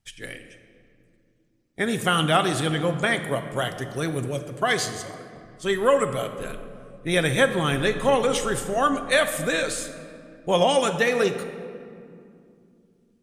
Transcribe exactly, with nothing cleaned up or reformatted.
exchange. And he found out he's going to go bankrupt practically with what the prices are. So he wrote about that. He had a headline, they call this reform, F this. Well, all the daily